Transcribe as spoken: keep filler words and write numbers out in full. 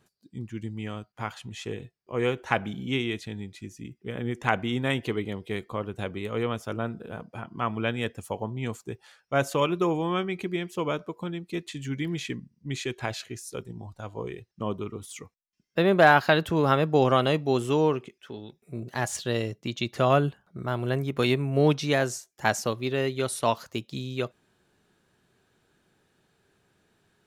اینجوری میاد پخش میشه؟ آیا طبیعیه یه چنین چیزی؟ یعنی طبیعی نه این که بگم که کار طبیعیه، آیا مثلا معمولا این اتفاقا میفته؟ و سوال دومم این که بیایم صحبت بکنیم که چجوری میشه میشه تشخیص دادیم محتوای نادرست رو. ببین بالاخره تو همه بحران‌های بزرگ تو عصر دیجیتال معمولا یه با یه موجی از تصاویر یا ساختگی یا